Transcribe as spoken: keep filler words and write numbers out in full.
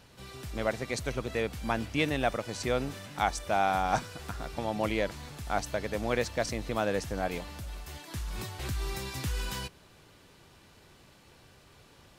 Me parece que esto es lo que te mantiene en la profesión hasta, como Molière, hasta que te mueres casi encima del escenario.